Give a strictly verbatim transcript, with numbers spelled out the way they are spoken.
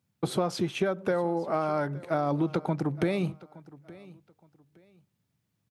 Eu só assisti até o, a, a luta contra o Pain.